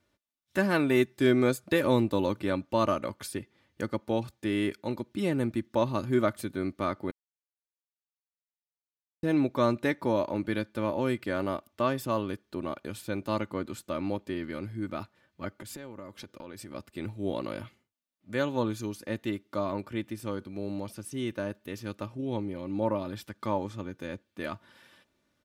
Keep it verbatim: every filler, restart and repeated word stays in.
Tähän liittyy myös deontologian paradoksi, joka pohtii, onko pienempi paha hyväksytympää kuin sen mukaan tekoa on pidettävä oikeana tai sallittuna, jos sen tarkoitus tai motiivi on hyvä, vaikka seuraukset olisivatkin huonoja. Velvollisuusetiikkaa on kritisoitu muun muassa siitä, ettei se ota huomioon moraalista kausaliteettia